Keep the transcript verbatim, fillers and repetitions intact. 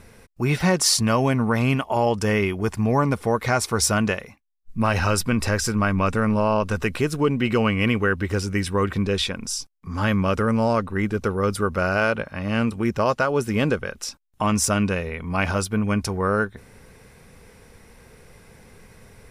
We've had snow and rain all day, with more in the forecast for Sunday. My husband texted my mother-in-law that the kids wouldn't be going anywhere because of these road conditions. My mother-in-law agreed that the roads were bad, and we thought that was the end of it. On Sunday, my husband went to work